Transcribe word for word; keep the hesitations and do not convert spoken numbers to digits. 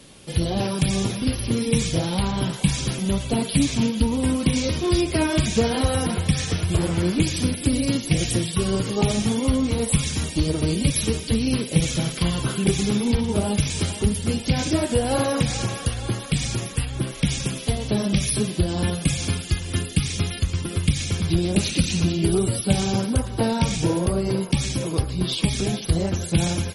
Девочки смеются над тобой, вот еще принцесса.